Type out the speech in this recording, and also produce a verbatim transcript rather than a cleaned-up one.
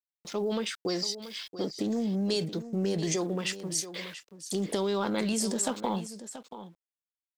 algumas coisas. Eu tenho medo, medo de algumas coisas. Então eu analiso dessa forma.